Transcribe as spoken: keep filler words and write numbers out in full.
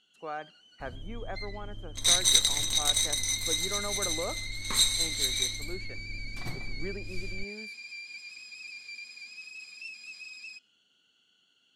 Squad, have you ever wanted to start your own podcast, but you don't know where to look? Anchor is your solution. It's really easy to use.